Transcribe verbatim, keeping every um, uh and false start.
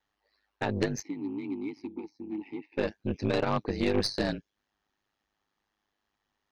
عدان سنين nnig n yiseggasen n lḥif n tmara akked yirussan.